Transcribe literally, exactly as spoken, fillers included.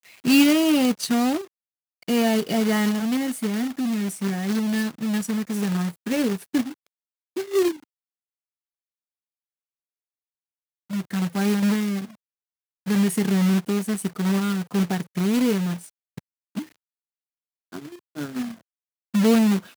Y de hecho, eh, a- allá en la universidad, en tu universidad hay una, una zona que se llama Freud, el campo ahí donde, donde se reúnen todos así como a compartir y demás. Ah, bueno,